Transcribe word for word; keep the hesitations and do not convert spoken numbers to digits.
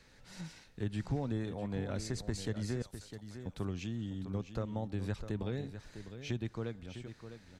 Et du coup, on est, on est assez spécialisé en paléontologie, notamment des vertébrés. J'ai des collègues, bien sûr,